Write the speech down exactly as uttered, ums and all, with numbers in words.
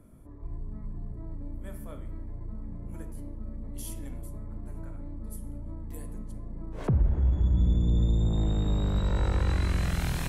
Mais Fabi, me l'a dit, je suis le monstre en tant qu'un de son